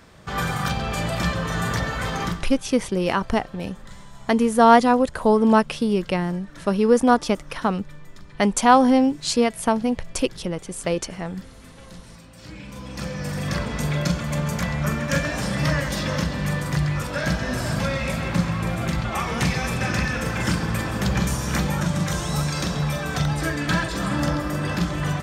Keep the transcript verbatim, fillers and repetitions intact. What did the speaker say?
piteously up at me, and desired I would call the Marquis again, for he was not yet come, and tell him she had something particular to say to him.